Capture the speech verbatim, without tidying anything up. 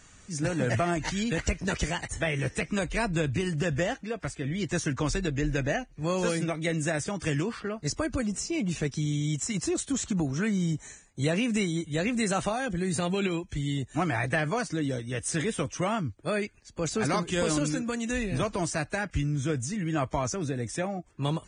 Là, le banquier. Le technocrate. Ben, le technocrate de Bilderberg, là, parce que lui, il était sur le conseil de Bilderberg. Ouais, ça, ouais. C'est une organisation très louche, là. Mais c'est pas un politicien, lui. Fait qu'il il tire sur tout ce qui bouge. Là, il, il arrive des, il arrive des affaires, puis là, il s'en va là. Puis. Ouais, mais à Davos, là, il a, il a tiré sur Trump. Oui. C'est pas ça. Alors c'est, que. C'est pas ça, c'est une bonne idée. Nous hein. autres, on s'attend, puis il nous a dit, lui, l'an passé aux élections. Maman.